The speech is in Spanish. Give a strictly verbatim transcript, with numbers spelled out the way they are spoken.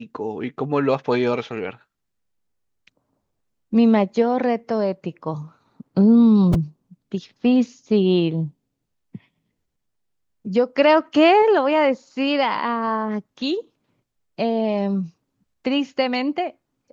y, co- y cómo lo has podido resolver. Mi mayor reto ético. Mm, difícil. Yo creo que lo voy a decir a- aquí. em, tristemente,